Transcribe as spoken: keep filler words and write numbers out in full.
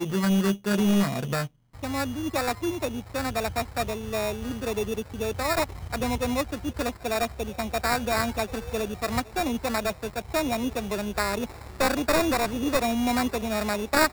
Giovanni Lettori in Erba. Siamo giunti alla quinta edizione della festa del libro e dei diritti di autore. Abbiamo coinvolto tutte le scuole oreste di San Cataldo e anche altre scuole di formazione insieme ad associazioni, amici e volontari per riprendere e rivivere un momento di normalità